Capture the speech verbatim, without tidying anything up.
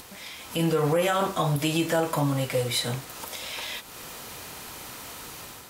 in the realm of digital communication.